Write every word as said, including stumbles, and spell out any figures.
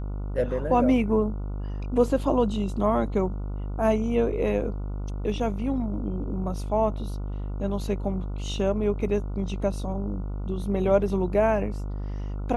É bem Ô, legal. amigo, você falou de snorkel, aí eu, eu, eu já vi um- um- umas fotos, eu não sei como que chama, e eu queria indicação dos melhores lugares.